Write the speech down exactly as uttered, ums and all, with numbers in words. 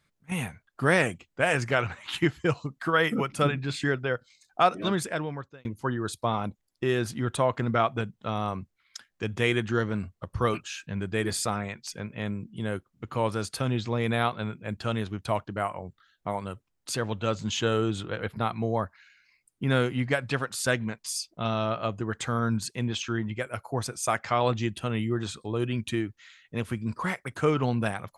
Man, Greg, that has got to make you feel great. What Tunney just shared there. Uh, yeah. Let me just add one more thing before you respond. Is you're talking about the um, the data driven approach and the data science, and and you know, because as Tony's laying out, and and Tony, as we've talked about on I don't know several dozen shows, if not more, you know, you've got different segments uh, of the returns industry, and you got, of course, that psychology, Tony, you were just alluding to. And if we can crack the code on that, of